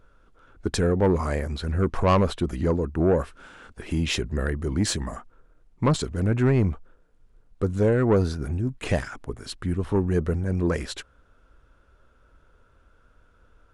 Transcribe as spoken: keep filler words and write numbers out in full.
The terrible lions and her promise to the yellow dwarf that he should marry Bellissima must have been a dream. But there was the new cap with its beautiful ribbon and lace.